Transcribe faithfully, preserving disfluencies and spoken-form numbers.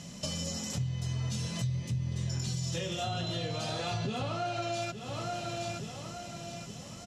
Se la llevará.